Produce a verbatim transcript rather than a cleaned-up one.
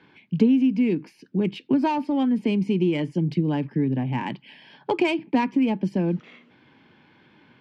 Daisy Dukes, which was also on the same C D as some Two Live Crew that I had. Okay, back to the episode.